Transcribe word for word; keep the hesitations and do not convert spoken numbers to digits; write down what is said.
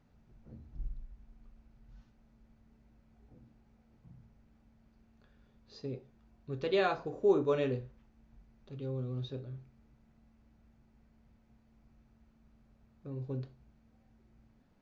Sí. Me gustaría Jujuy, ponele. Estaría bueno conocer también. Vamos juntos.